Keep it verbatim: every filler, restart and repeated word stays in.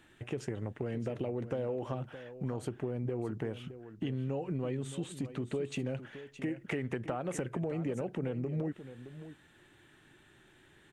que hacer, no pueden dar la vuelta de hoja, no se pueden devolver. Y no, no hay un sustituto de China que, que intentaban hacer como India, ¿no? Poniendo muy...